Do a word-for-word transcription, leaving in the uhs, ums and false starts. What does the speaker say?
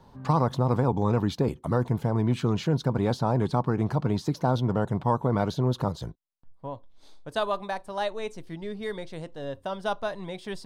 Products not available in every state. American Family Mutual Insurance Company, S I and its operating company, six thousand American Parkway, Madison, Wisconsin. Cool. What's up? Welcome back to Lightweights. If you're new here, make sure to hit the thumbs up button. Make sure to